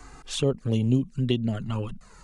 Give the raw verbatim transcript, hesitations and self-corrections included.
Certainly Newton did not know it.